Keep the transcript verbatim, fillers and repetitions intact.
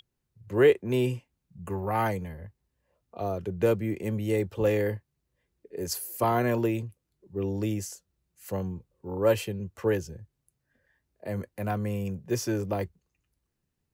Brittney Griner, uh, the W N B A player, is finally released from Russian prison. And, and I mean, this is like